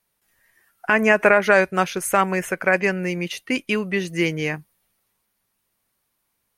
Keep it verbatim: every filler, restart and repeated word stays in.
Они отражают наши самые сокровенные мечты и убеждения.